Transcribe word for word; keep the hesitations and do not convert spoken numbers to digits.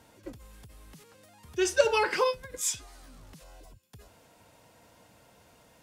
There's no more cards!